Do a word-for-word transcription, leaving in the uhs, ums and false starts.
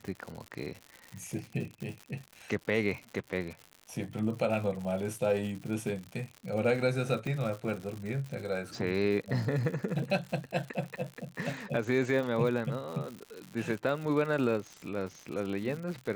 y como que, Sí. que pegue, que pegue. Siempre lo paranormal está ahí presente. Ahora, gracias a ti, no voy a poder dormir. Te agradezco Sí, muchísimo. así decía mi abuela, ¿no? Dice, están muy buenas las, las, las leyendas, pero